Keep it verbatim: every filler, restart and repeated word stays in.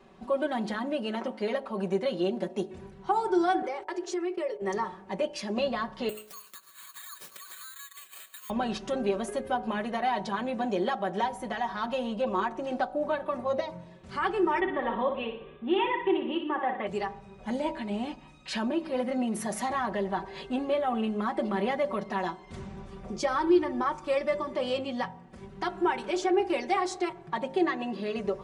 ಕೊಂಡು ನಾನು ಜಾನ್ವಿಗೆ ಏನಾದ್ರೂ ಕೇಳಕ್ ಹೋಗಿದ್ದಿದ್ರೆ ಏನ್ ಗತಿ? ಹೌದು ಅಂದೆ, ಅದಕ್ಕೆ ಕ್ಷಮೆ ಕೇಳಿದ್ನಲ್ಲ. ಅದೇ ಕ್ಷಮೆ ಯಾಕೆ? ಅಮ್ಮ ಇಷ್ಟೊಂದು ವ್ಯವಸ್ಥಿತವಾಗಿ ಮಾಡಿದಾರೆ, ಆ ಜಾನ್ವಿ ಬಂದು ಎಲ್ಲ ಬದಲಾಯಿಸಿದಾಳೆ, ಹಾಗೆ ಹೀಗೆ ಮಾಡ್ತೀನಿ ಅಂತ ಕೂಗಾಡ್ಕೊಂಡು ಹೋದೆ. ಹಾಗೆ ಮಾಡಿದ್ನಲ್ಲ ಹೋಗಿ, ಏನಕ್ಕೆ ನೀವು ಹೀಗೆ ಮಾತಾಡ್ತಾ ಇದ್ದೀರಾ? ಅಲ್ಲೇ ಕಣೆ, ಕ್ಷಮೆ ಕೇಳಿದ್ರೆ ನೀನ್ ಸಸಾರ ಆಗಲ್ವಾ? ಇನ್ಮೇಲೆ ಅವಳು ನಿನ್ ಮಾತಿಗೆ ಮರ್ಯಾದೆ ಕೊಡ್ತಾಳ? ಜಾನ್ವಿ ನನ್ ಮಾತು ಕೇಳ್ಬೇಕು ಅಂತ ಏನಿಲ್ಲ, ತಪ್ಪು ಮಾಡಿದೆ, ಕ್ಷಮೆ ಕೇಳ್ದೆ ಅಷ್ಟೇ. ಅದಕ್ಕೆ ನಾನು ನಿಂಗೆ ಹೇಳಿದ್ದು.